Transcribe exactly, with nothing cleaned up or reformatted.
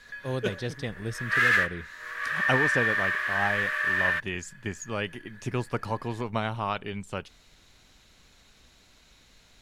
Or they just didn't listen to their body. I will say that, like, I love this. This, like, it tickles the cockles of my heart in such